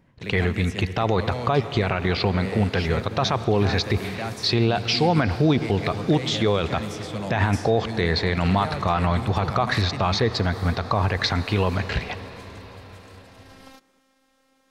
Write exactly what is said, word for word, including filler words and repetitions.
Keilyvinkki: tavoita kaikkia Radio Suomen kuuntelijoita tasapuolisesti, sillä Suomen huipulta Utsjoelta tähän kohteeseen on matkaa noin tuhatkaksisataaseitsemänkymmentäkahdeksan kilometriä.